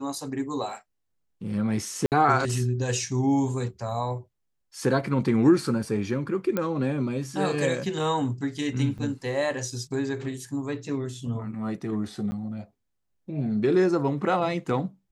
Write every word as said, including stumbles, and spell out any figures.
nosso abrigo lá. É, mas será, Protegido da chuva e tal. será que não tem urso nessa região? Creio que não, né? Mas Não, eu creio é. que não, porque tem Uhum. pantera, essas coisas, eu acredito que não vai ter urso, Não não. não vai ter urso, não, né? Hum, beleza, vamos pra lá então.